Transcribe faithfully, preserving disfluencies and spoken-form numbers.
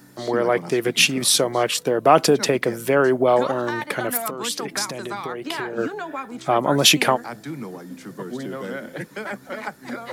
where like they've achieved so much. They're about to take a very well-earned kind of first extended break here, um, unless you count. I do know why you traversed it, baby.